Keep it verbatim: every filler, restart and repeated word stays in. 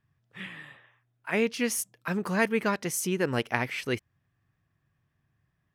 I just I'm glad we got to see them, like, actually